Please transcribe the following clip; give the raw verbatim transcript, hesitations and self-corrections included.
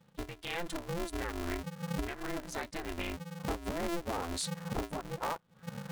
He began to lose memory, memory of his identity, of where he was, of what he ought,